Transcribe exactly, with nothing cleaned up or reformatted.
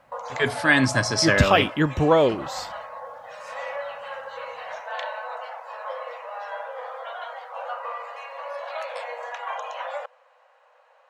good friends necessarily. You're tight. You're bros.